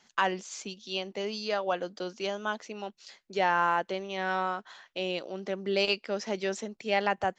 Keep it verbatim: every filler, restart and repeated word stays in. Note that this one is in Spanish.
al siguiente día o a los dos días máximo ya tenía, eh, un tembleque, o sea, yo sentía la ta